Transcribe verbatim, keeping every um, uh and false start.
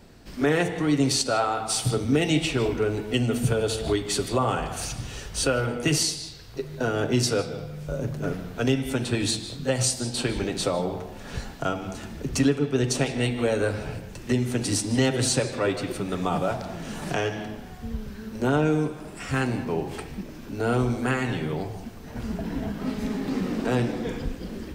Mouth breathing starts for many children in the first weeks of life. So this uh, is a, a, a, an infant who's less than two minutes old, um, delivered with a technique where the, the infant is never separated from the mother, and no handbook, no manual, and